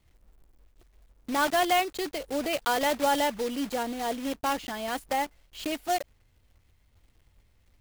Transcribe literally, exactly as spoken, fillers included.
नागालैंड च ते ओह्‌दे आलै दुआलै बोल्ली जाने आह्‌लियें भाशाएं आस्तै शेफर